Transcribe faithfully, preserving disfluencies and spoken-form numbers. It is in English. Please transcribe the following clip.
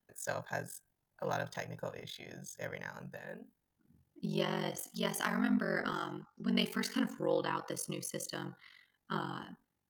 itself has a lot of technical issues every now and then. Yes, yes. I remember um, when they first kind of rolled out this new system, uh,